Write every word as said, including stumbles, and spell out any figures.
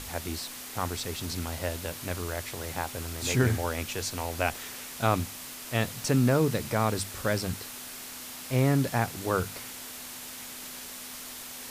have these conversations in my head that never actually happen, and they make sure. me more anxious and all of that. Um, and to know that God is present and at work